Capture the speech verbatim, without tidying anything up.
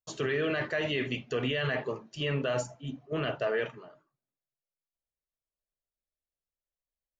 Construida una calle victoriana con tiendas y una taberna.